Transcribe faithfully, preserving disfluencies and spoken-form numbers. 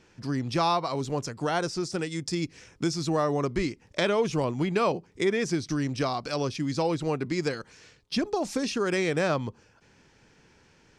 Dream job. I was once a grad assistant at U T. This is where I want to be. Ed Orgeron, we know it is his dream job. L S U, he's always wanted to be there. Jimbo Fisher at A and M,